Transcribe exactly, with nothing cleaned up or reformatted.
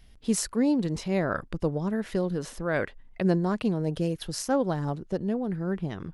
He screamed in terror, but the water filled his throat, and the knocking on the gates was so loud that no one heard him.